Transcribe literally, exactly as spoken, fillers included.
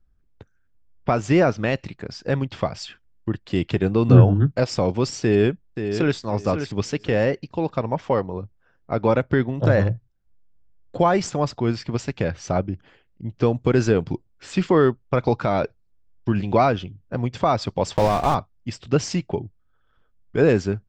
Fazer as métricas é muito fácil, porque, querendo ou não, Uhum. é só você selecionar os dados que você quer e colocar numa fórmula. Agora a pergunta é, Aham. quais são as coisas que você quer, sabe? Então, por exemplo, se for para colocar por linguagem, é muito fácil. Eu posso falar, ah, estuda S Q L. Beleza.